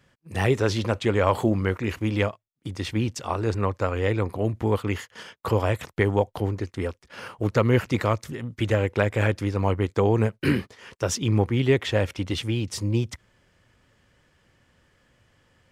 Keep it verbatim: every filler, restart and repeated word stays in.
Nein, das ist natürlich auch kaum möglich, weil ja in der Schweiz alles notariell und grundbuchlich korrekt beurkundet wird. Und da möchte ich gerade bei dieser Gelegenheit wieder mal betonen, dass Immobiliengeschäft in der Schweiz nicht